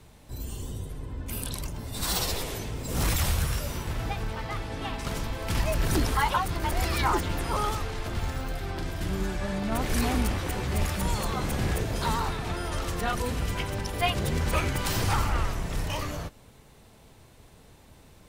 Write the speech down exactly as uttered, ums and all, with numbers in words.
My ultimate is charging. You were not meant to break me. Double. Thank you.